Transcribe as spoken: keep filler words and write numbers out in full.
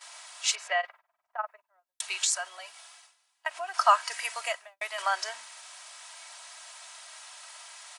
she said, stopping her other speech suddenly. At what o'clock do people get married in London?